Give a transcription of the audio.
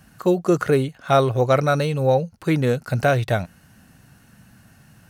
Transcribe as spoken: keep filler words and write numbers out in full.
खौ गोख्रै हाल हगारनानै नआव फैनो खोन्थाहैथां।